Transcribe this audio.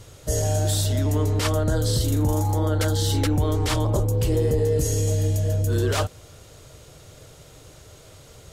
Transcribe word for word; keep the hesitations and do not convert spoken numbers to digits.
See one more, now see one more, now see one more, okay. But I